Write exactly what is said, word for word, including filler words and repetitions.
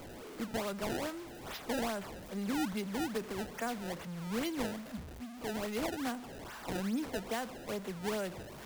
И полагаем, что раз люди любят высказывать мнение, то, наверное, они хотят это делать